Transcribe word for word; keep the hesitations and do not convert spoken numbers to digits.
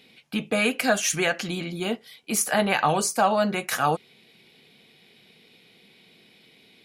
Die Baker-Schwertlilie ist eine ausdauernde Grau